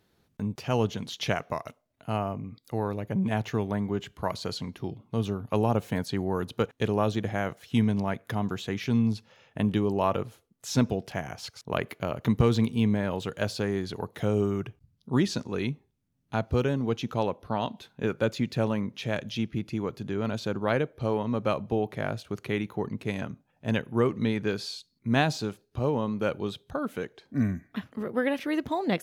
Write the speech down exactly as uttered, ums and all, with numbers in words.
intelligence chatbot, um, or like a natural language processing tool. Those are a lot of fancy words, but it allows you to have human-like conversations and do a lot of simple tasks like uh, composing emails or essays or code. Recently, I put in what you call a prompt. That's you telling ChatGPT what to do. And I said, write a poem about Bullcast with Katie, Court, and Cam. And it wrote me this massive poem that was perfect. Mm. We're going to have to read the poem next